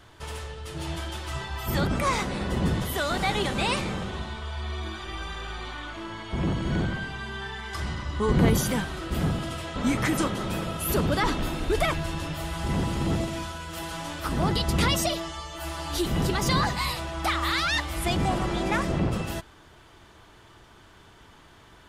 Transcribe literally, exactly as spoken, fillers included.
そっか、そうなるよね。お返しだ。行くぞ。そこだ、撃て。攻撃開始。行きましょう。たー水星のみんな、